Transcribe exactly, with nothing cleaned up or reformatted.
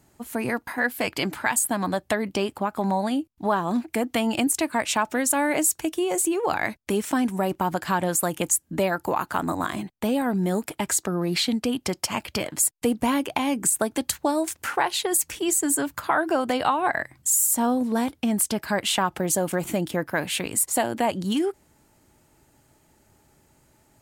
For your perfect impress them on the third date guacamole? Well, good thing Instacart shoppers are as picky as you are. They find ripe avocados like it's their guac on the line. They are milk expiration date detectives. They bag eggs like the twelve precious pieces of cargo they are. So let Instacart shoppers overthink your groceries so that you